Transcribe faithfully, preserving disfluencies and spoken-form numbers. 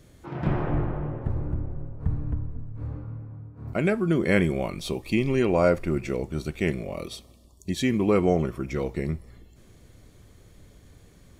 I never knew anyone so keenly alive to a joke as the king was. He seemed to live only for joking.